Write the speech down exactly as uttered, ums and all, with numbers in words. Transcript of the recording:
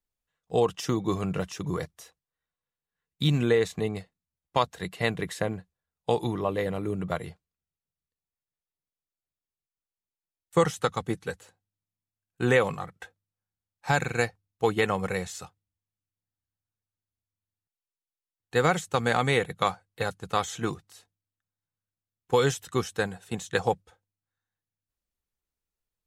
år tjugohundratjugoett. Inläsning Patrik Henriksen och Ulla-Lena Lundberg. Första kapitlet. Leonard. Herre på genomresa. Det värsta med Amerika är att det tar slut. På östkusten finns det hopp.